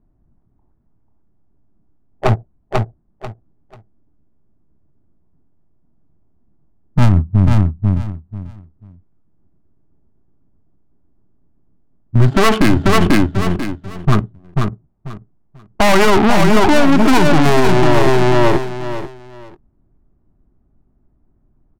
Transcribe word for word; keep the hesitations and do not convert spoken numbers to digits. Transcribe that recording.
珍しい、珍しい、珍しいですね。はい、はい。あ、いや、まあ、いや、僕はもちろんその、